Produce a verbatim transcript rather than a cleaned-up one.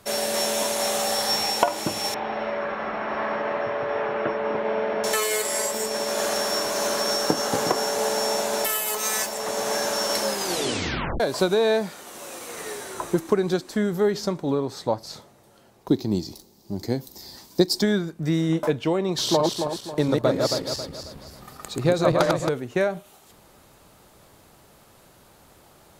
Okay, so there we've put in just two very simple little slots, quick and easy. Okay, let's do the adjoining slots in the base. So here's our hose over here.